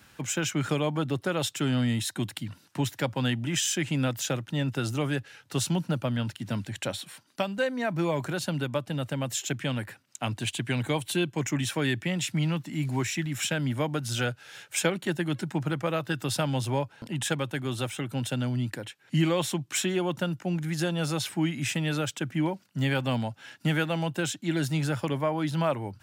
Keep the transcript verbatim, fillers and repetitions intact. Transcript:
Przeszły chorobę, do teraz czują jej skutki. Pustka po najbliższych i nadszarpnięte zdrowie to smutne pamiątki tamtych czasów. Pandemia była okresem debaty na temat szczepionek. Antyszczepionkowcy poczuli swoje pięć minut i głosili wszem i wobec, że wszelkie tego typu preparaty to samo zło i trzeba tego za wszelką cenę unikać. Ile osób przyjęło ten punkt widzenia za swój i się nie zaszczepiło? Nie wiadomo. Nie wiadomo też, ile z nich zachorowało i zmarło.